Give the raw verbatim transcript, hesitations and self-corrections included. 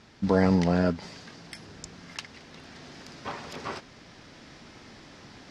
Brown lab.